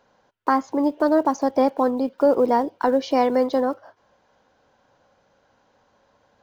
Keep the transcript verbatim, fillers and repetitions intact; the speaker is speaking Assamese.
পাঁচ মিনিটমানৰ পাছতে পণ্ডিত গৈ ওলাল আৰু শ্বেয়াৰমেনজনক